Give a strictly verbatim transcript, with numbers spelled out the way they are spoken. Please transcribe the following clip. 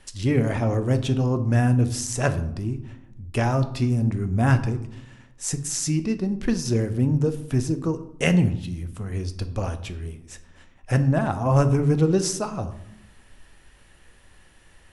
Hear how a wretched old man of seventy, gouty and rheumatic, succeeded in preserving the physical energy for his debaucheries. And now the riddle is solved.